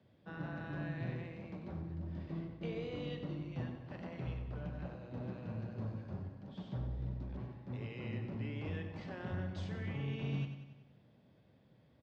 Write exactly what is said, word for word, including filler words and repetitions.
Indian paintbrush, Indian country.